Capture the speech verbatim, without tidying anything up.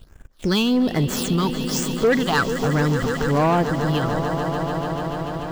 Flame and smoke spurted out around the broad wheel.